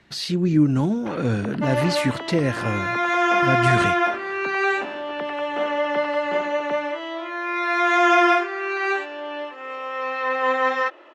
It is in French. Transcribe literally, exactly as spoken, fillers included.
Si oui ou non, euh, la vie sur Terre euh, va durer.